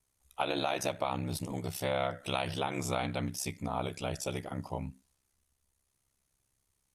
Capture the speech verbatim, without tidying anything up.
Alle Leiterbahnen müssen ungefähr gleich lang sein, damit die Signale gleichzeitig ankommen.